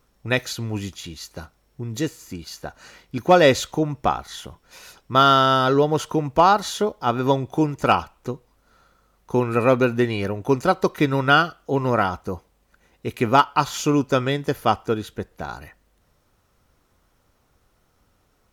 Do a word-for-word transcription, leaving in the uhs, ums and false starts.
un ex musicista, un jazzista, il quale è scomparso, ma l'uomo scomparso aveva un contratto con Robert De Niro, un contratto che non ha onorato e che va assolutamente fatto rispettare.